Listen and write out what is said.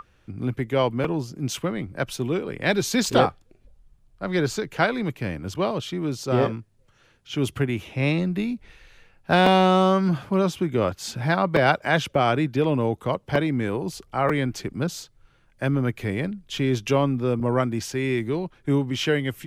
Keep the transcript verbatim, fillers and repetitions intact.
Olympic gold medals in swimming, absolutely, and a sister. Yep. Don't forget a sister, Kaylee McKean as well. She was um, yep. she was pretty handy. Um, what else we got? How about Ash Barty, Dylan Alcott, Paddy Mills, Arian Titmus, Emma McKeon. Cheers, John the Morundi Sea Eagle, who will be sharing a, f-